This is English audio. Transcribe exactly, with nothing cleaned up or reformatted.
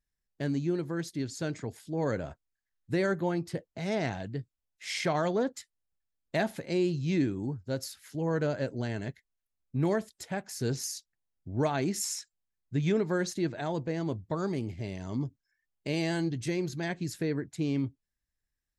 and the University of Central Florida. They are going to add Charlotte, F A U, that's Florida Atlantic, North Texas, Rice, the University of Alabama, Birmingham, and James Mackey's favorite team,